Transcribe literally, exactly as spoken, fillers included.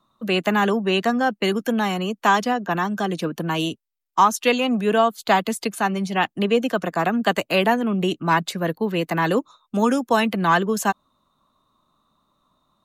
వేతనాలు వేగంగా పెరుగుతున్నాయని తాజా గణాంకాలు చెబుతున్నాయి. ఆస్ట్రేలియన్ బ్యూరో ఆఫ్ స్టాటిస్టిక్స్ అందించిన నివేదిక ప్రకారం గత ఏడాది నుండి మార్చి వరకు వేతనాలు మూడు పాయింట్ నాలుగు శాతం